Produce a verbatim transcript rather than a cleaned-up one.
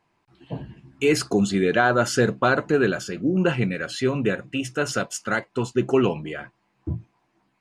Es considerada ser parte de la segunda generación de artistas abstractos de Colombia.